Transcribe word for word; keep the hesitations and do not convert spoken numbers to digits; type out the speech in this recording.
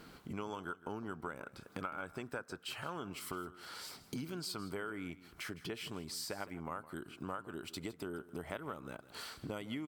You no longer own your brand. And I think that's a challenge for even some very traditionally savvy marketers, marketers to get their, their head around that. Now, you